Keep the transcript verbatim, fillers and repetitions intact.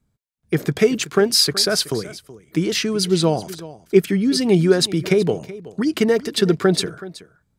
If the page prints successfully, the issue is resolved. If you're using a U S B cable, reconnect it to the printer.